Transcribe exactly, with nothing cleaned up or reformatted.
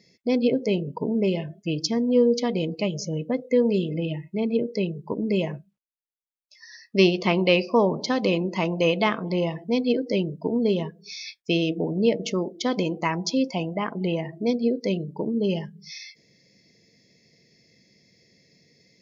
nên hữu tình cũng lìa, vì chân như cho đến cảnh giới bất tư nghỉ lìa nên hữu tình cũng lìa. Vì thánh đế khổ cho đến thánh đế đạo lìa nên hữu tình cũng lìa. Vì bốn niệm trụ cho đến tám chi thánh đạo lìa nên hữu tình cũng lìa.